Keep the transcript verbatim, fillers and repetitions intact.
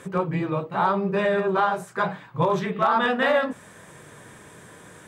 To bilo tam, gde laska goži plamenem.